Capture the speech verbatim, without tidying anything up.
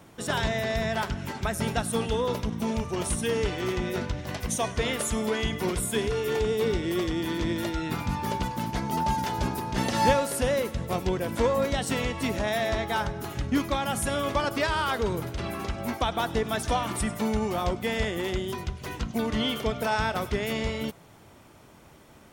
Já era, mas ainda sou louco por você. Só penso em você. Eu sei, o amor é fogo e a gente rega. E o coração, bora Thiago, vai bater mais forte por alguém, por encontrar alguém.